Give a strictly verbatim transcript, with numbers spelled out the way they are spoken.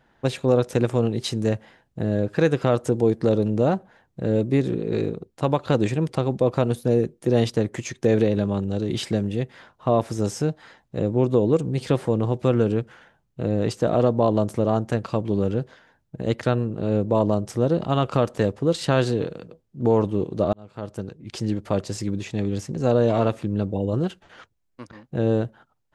Yaklaşık olarak telefonun içinde e, kredi kartı boyutlarında e, bir e, tabaka düşünün. Bu tabakanın üstüne dirençler, küçük devre elemanları, işlemci, hafızası e, burada olur. Mikrofonu, hoparlörü, e, işte ara bağlantıları, anten kabloları, ekran e, bağlantıları anakarta yapılır. Şarj bordu da anakartın ikinci bir parçası gibi düşünebilirsiniz. Araya ara filmle bağlanır. Hı hı.